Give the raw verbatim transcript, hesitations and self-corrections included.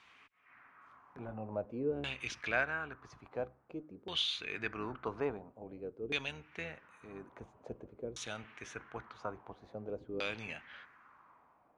La normativa es clara al especificar qué tipos de productos deben obligatoriamente eh, certificarse antes de ser puestos a disposición de la ciudadanía.